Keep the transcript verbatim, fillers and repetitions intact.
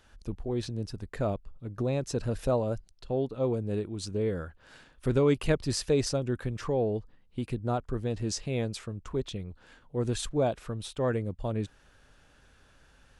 the poison into the cup, a glance at Hafela told Owen that it was there. For though he kept his face under control, he could not prevent his hands from twitching, or the sweat from starting upon his